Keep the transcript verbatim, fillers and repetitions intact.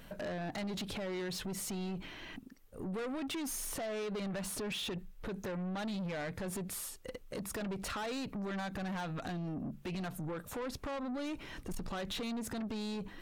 uh, energy carriers we see, where would you say the investors should put their money here? Because it's it's going to be tight. We're not going to have a big enough workforce probably. The supply chain is going to be